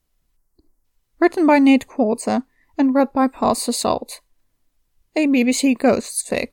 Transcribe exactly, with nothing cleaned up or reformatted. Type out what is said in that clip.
Written by Nate Quarter and read by Pastor Salt. A B B C Ghosts fic.